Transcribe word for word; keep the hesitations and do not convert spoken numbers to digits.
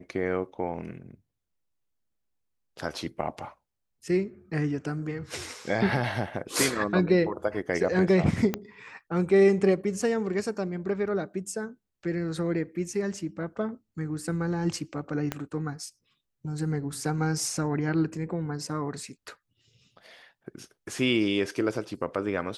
quedo con salchipapa. Sí, eh, yo también. Sí, no, no me Aunque, importa que sí, caiga aunque, pesado. aunque entre pizza y hamburguesa también prefiero la pizza, pero sobre pizza y salchipapa me gusta más la salchipapa, la disfruto más. No sé, me gusta más saborearla, tiene como más saborcito. Es- Sí, es que las salchipapas, digamos